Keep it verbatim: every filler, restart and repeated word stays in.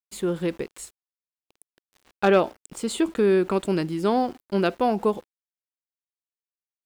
se répète. Alors, c'est sûr que quand on a dix ans, on n'a pas encore